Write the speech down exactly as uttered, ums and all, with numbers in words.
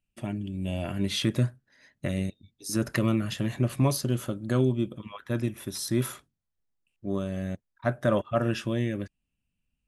عن ال- عن الشتاء. آه، بالذات كمان عشان احنا في مصر، فالجو بيبقى معتدل في الصيف، وحتى لو حر شوية بس